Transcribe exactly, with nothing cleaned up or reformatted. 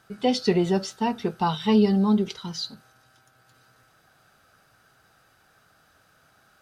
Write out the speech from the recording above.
Il teste les obstacles par rayonnement d'ultrasons.